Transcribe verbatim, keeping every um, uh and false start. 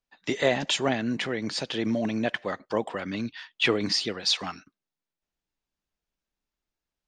The ad ran during Saturday morning network programming during series run.